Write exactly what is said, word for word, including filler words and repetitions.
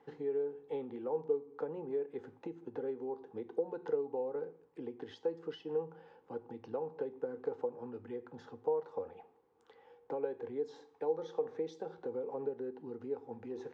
en die landbou kan nie meer effektief bedryf word met onbetroubare elektrisiteitsvoorsiening wat met lang tydperke van onderbrekings gepaard gaan nie. Talle het reeds elders gaan vestig, terwyl ander dit oorweeg om besig